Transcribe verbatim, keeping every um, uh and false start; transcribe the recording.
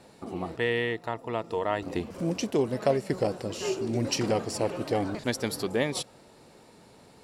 Acum, pe calculator, I T. Muncitor necalificat, aș munci dacă s-ar putea. Noi suntem studenți.